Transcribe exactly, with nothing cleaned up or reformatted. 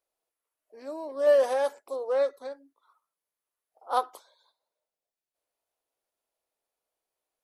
You really have to wake him up.